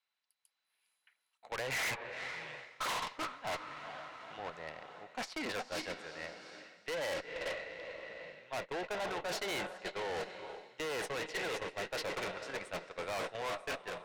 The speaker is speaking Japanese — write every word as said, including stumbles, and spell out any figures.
これもうねおかしいでしょって話なんですよね。でまあどう考えてもおかしいんですけど、でその一部のその参加者を望月さんとかが困惑するっていうの